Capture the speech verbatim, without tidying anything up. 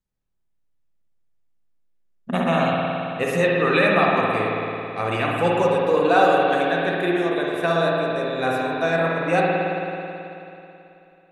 Ah, ese es el problema, porque habrían focos de todos lados. Imagínate el crimen organizado de, de la Segunda Guerra Mundial.